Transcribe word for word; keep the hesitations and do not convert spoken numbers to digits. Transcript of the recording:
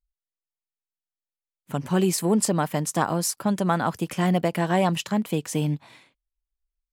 Von Pollys Wohnzimmerfenster aus konnte man auch die kleine Bäckerei am Strandweg sehen.